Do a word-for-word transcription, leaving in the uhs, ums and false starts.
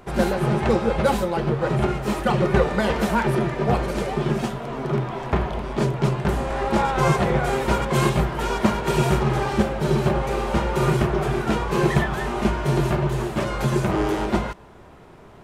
That lesson still look nothing like the rest. Copperfield, man, high school, watch it.